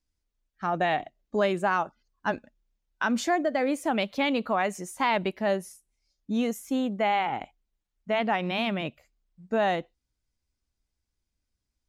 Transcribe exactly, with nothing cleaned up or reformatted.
how that plays out. I'm, I'm sure that there is some mechanical, as you said, because you see that, that dynamic, but